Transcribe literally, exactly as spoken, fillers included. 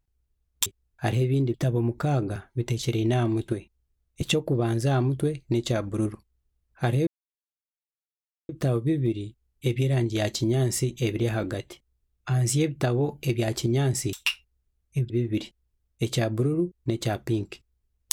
hariho ebindi bitabo mukaaga biteekyeriine aha mutwe. Ekyokubanza aha mutwe n'ekya bururu. Hariho ebitabo bibiri eby'erangi ya kinyaansi ebiri ahagati. Ahansi y'ebitabo ebya kinyaansi bibiri, ekya bururu n'ekya pinki.